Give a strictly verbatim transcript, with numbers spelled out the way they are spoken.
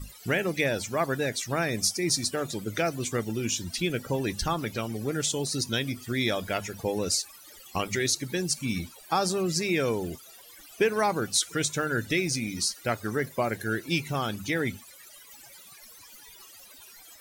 Randall Gaz, Robert X, Ryan, Stacy Startzel, The Godless Revolution, Tina Coley, Tom McDonald, Winter Solstice ninety-three, Algatracolis, Andre Skabinski, Azozio, Ben Roberts, Chris Turner, Daisies, Doctor Rick Boddicker, Econ, Gary